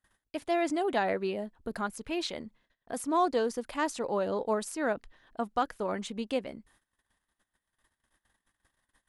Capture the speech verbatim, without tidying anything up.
If there is no diarrhea, but constipation, a small dose of castor oil or syrup of buckthorn should be given.